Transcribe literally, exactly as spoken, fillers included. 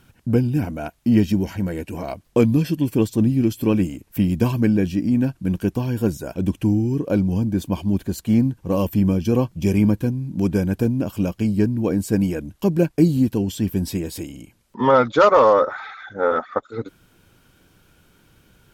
بل نعمة يجب حمايتها. الناشط الفلسطيني الأسترالي في دعم اللاجئين من قطاع غزة الدكتور المهندس محمود كسكين رأى فيما جرى جريمة مدانة أخلاقيا وإنسانيا قبل أي توصيف سياسي. ما جرى حقيقة